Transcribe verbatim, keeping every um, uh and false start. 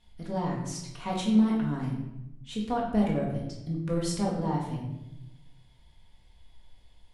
At last, catching my eye, she thought better of it and burst out laughing.